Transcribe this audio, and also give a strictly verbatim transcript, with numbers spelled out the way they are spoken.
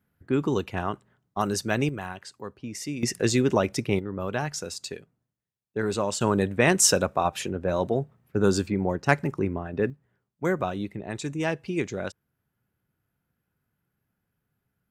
Google account on as many Macs or P Cs as you would like to gain remote access to. There is also an advanced setup option available for those of you more technically minded, whereby you can enter the I P address